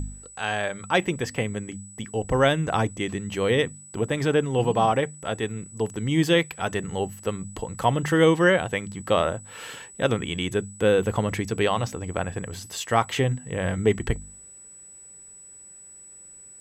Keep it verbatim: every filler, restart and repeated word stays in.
Um, I think this came in the, the upper end. I did enjoy it. There were things I didn't love about it. I didn't love the music. I didn't love them putting commentary over it. I think you've got to... Yeah, I don't think you needed the, the commentary, to be honest. I think if anything, it was a distraction. Yeah, maybe pick...